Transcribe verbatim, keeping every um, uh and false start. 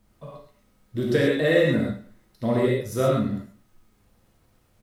de telle haine dans les hommes.